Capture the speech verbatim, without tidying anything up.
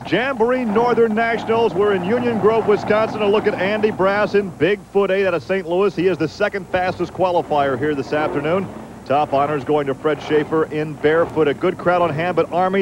Jamboree Northern Nationals. We're in Union Grove, Wisconsin. A look at Andy Brasson, Bigfoot eight out of Saint Louis. He is the second fastest qualifier here this afternoon. Top honors going to Fred Schaefer in barefoot. A good crowd on hand, but Army